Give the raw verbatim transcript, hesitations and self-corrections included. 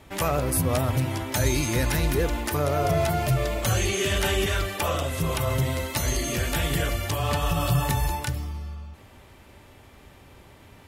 స్వామి అయ్యనయ్యప్ప అయ్యనయ్యప్ప స్వామి అయ్యనయ్యప్ప.